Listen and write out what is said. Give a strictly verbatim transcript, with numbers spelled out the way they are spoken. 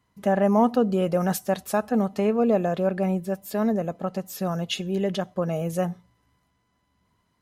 Il terremoto diede una sterzata notevole alla riorganizzazione della protezione civile giapponese.